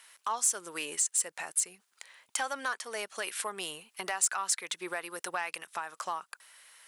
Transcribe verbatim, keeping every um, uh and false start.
"Also, Louise," said Patsy, "tell them not to lay a plate for me, and ask Oscar to be ready with the wagon at five o'clock.